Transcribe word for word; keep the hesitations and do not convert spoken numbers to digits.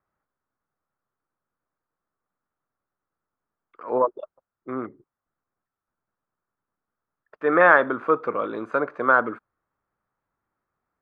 والله. إمم. اجتماعي بالفطرة، الإنسان اجتماعي بالف